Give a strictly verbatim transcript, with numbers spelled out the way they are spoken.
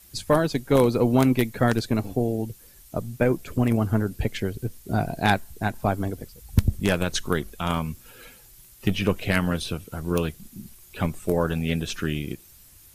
as far as it goes, a one gig card is going to hold about twenty-one hundred pictures uh, at at five megapixels. Yeah, that's great. Um, digital cameras have, have really come forward in the industry.